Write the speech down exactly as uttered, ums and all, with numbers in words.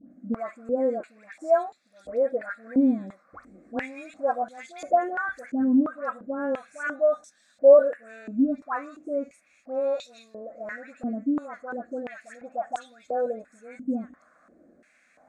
de la actividad de vacunación del periodo de vacunación. Bueno, ministro, a continuación, que estamos muy preocupados por eh, diez países que en, en América Latina, todas las zonas de América, ha aumentado la incidencia